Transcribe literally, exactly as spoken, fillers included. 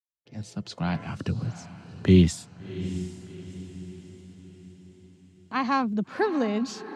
and subscribe afterwards. Peace. I have the privilege